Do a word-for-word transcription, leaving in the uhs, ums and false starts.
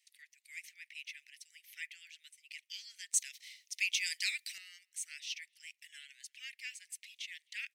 or through going through my Patreon, but it's only five dollars a month and you get all of that stuff. It's patreon.com slash strictly anonymous podcast. That's patreon.com